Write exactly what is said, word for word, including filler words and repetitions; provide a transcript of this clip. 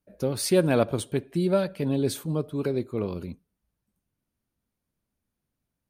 sia nella prospettiva che nelle sfumature dei colori.